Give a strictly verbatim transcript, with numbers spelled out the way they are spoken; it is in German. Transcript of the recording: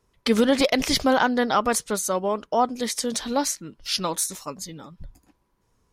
Gewöhne dir endlich mal an, deinen Arbeitsplatz sauber und ordentlich zu hinterlassen, schnauzte Franz ihn an.